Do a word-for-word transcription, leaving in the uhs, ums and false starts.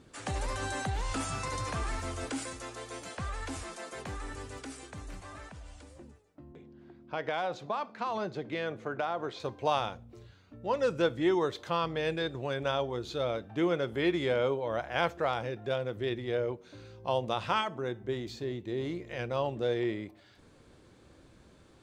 Hi guys, Bob Collins again for Diver Supply. One of the viewers commented when I was uh, doing a video, or after I had done a video on the hybrid B C D and on the